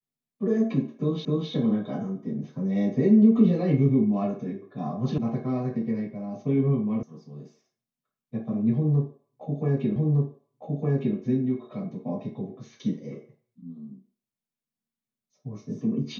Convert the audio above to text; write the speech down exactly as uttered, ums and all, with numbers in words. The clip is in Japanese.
プロ野球ってどうし、どうしてもなんか、なんていうんですかね、全力じゃない部分もあるというか、もちろん戦わなきゃいけないから、そういう部分もある。そうそうです。やっぱあの日本の高校野球の、日本の高校野球の全力感とかは結構僕好きで、うん。そうですね。でも